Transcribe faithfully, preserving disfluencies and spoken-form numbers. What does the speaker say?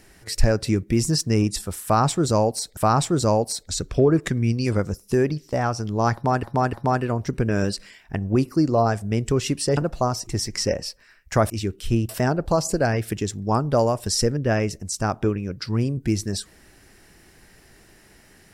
tailored to your business needs for fast results, fast results, a supportive community of over thirty thousand like-minded minded, minded entrepreneurs, and weekly live mentorship sessions. Founder Plus to success. Try is your key. Founder Plus today for just one dollar for seven days and start building your dream business.